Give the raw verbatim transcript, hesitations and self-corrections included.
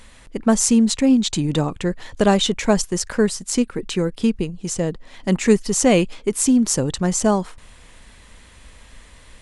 "It must seem strange to you, Doctor, that I should trust this cursed secret to your keeping," he said, "and truth to say, it seemed so to myself."